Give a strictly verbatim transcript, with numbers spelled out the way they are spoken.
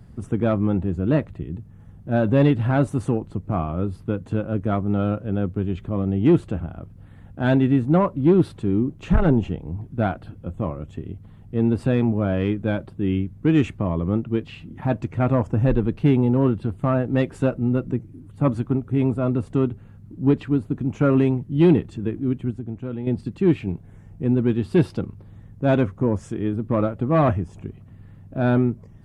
As the government is elected, uh, then it has the sorts of powers that uh, a governor in a British colony used to have. And it is not used to challenging that authority in the same way that the British Parliament, which had to cut off the head of a king in order to fi make certain that the subsequent kings understood which was the controlling unit, the, which was the controlling institution in the British system. That, of course, is a product of our history. Um,